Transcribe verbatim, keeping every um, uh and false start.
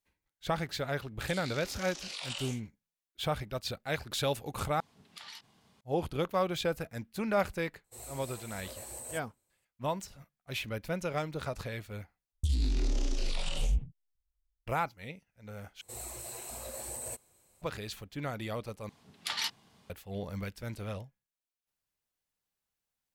zag ik ze eigenlijk beginnen aan de wedstrijd. En toen zag ik dat ze eigenlijk zelf ook graag hoog druk wouden zetten. En toen dacht ik, dan wordt het een eitje. Ja. Want als je bij Twente ruimte gaat geven, raad mee. En de grappige is, Fortuna die houdt dat dan vol en bij Twente wel.